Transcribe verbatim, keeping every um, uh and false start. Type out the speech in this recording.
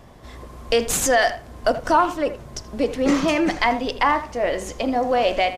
It's a, a conflict between him and the actors in a way that